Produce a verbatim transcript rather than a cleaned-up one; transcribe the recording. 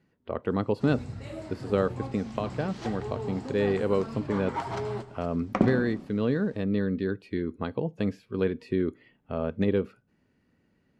Doctor Michael Smith. This is our fifteenth podcast, and we're talking today about something that's um, very familiar and near and dear to Michael, things related to uh, native